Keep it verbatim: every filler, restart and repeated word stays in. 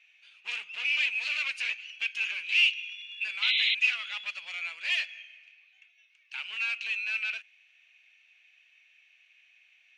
ஒரு பொம்மை முதலமைச்சரை பெற்றிருக்கிற நீ இந்த நாட்டை இந்தியாவை காப்பாற்ற போறாரு அவரு. தமிழ்நாட்டில் என்ன நடக்கும்?